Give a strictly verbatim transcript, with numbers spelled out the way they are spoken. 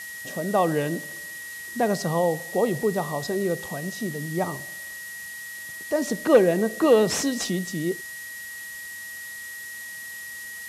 传道人，那个时候国语部就好像一个团契的一样，但是个人呢各司其职。